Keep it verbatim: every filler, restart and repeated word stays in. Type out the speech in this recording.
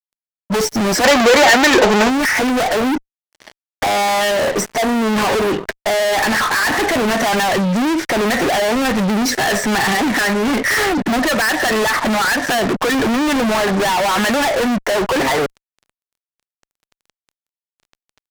بصي مسار اجباري عمل اغنيه حلوه قوي. آه استني هقول آه انا عارفه كلماتها، انا اديني في كلمات الاغاني ما تدينيش في اسمائها يعني ممكن ابقى عارفه اللحن وعارفه كل مين اللي موزع وعملوها امتى وكل حاجه.